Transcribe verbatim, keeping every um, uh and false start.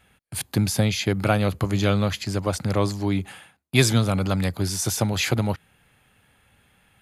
w tym sensie brania odpowiedzialności za własny rozwój jest związane dla mnie jakoś ze samoświadomością.